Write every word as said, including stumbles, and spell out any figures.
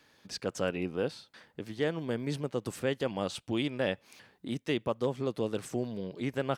τις κατσαρίδες. Βγαίνουμε εμείς με τα τουφέκια μας που είναι είτε η παντόφλα του αδερφού μου, είτε ένα